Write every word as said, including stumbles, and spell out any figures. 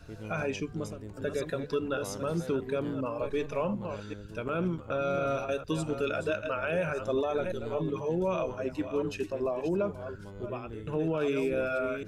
آه هيشوف مثلا محتاجة كم طن اسمنت وكم عربية رمل. تمام. آه هتظبط الاداء معاه، هيطلع لك الرمل هو او هيجيب ونش يطلعه لك، وبعدين هو